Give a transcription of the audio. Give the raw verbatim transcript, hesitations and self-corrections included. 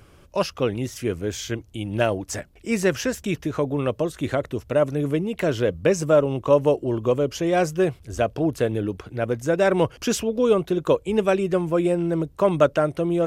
o szkolnictwie wyższym i nauce. I ze wszystkich tych ogólnopolskich aktów prawnych wynika, że bezwarunkowo ulgowe przejazdy za pół ceny lub nawet za darmo przysługują tylko inwalidom wojennym, kombatantom i